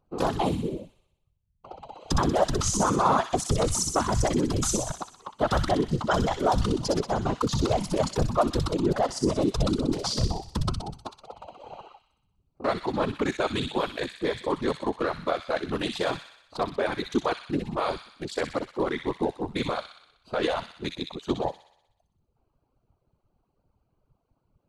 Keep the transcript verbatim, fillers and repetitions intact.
Tetapi Anda bersama S B S Bahasa Indonesia. Dapatkan lebih banyak lagi cerita bagus di s b s dot com dot a u garis miring Indonesia. Rangkuman berita mingguan S B S Audio Program Bahasa Indonesia sampai hari Jumat lima Desember dua ribu dua puluh lima. Saya Wiki Kusumo.